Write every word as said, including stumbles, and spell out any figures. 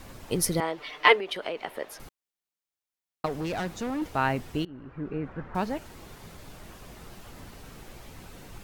in Sudan and mutual aid efforts. We are joined by B, who is the project